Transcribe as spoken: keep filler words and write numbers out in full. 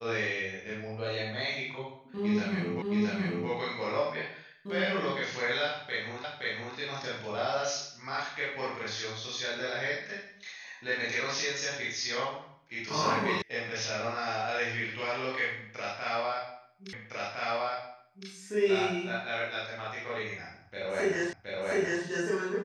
de, del mundo allá en México y también un, po- y también un Ujú, poco en Colombia, pero lo ujú. que fue las penúltimas temporadas, más que por presión social de la gente, le metieron ciencia ficción y tú sabes que Oh, ya empezaron a, a desvirtuar lo que trataba, trataba la, sí, la, la- la temática original. Pero sí, bueno, ya, pero sí, bueno. ya, ya se vuelve